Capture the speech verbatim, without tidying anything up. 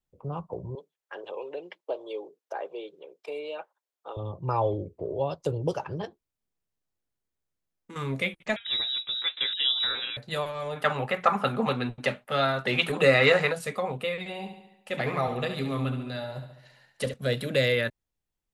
Nó cũng ảnh hưởng đến rất là nhiều, tại vì những cái, ờ, màu của từng bức ảnh á. Ừm, cái cách do trong một cái tấm hình của mình mình chụp, ờ, tùy cái chủ đề á, thì nó sẽ có một cái cái bảng màu đó. Ví dụ mà mình, ờ, chụp về chủ đề